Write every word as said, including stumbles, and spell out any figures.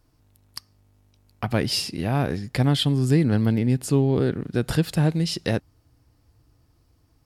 Aber ich, ja, kann das schon so sehen, wenn man ihn jetzt so, da trifft er halt nicht, er